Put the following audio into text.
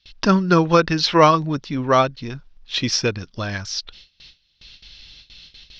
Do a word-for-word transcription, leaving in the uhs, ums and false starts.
"Don't know what is wrong with you, Rodya," she said at last.